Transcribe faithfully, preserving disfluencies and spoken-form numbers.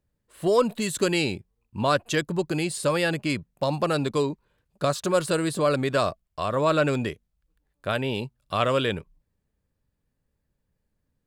Phone తీసుకొని మా check బుక్ని సమయానికి పంపనందుకు కస్టమర్ సర్వీస్ వాళ్ళ మీద అరవాలని ఉంది, కానీ అరవలేను.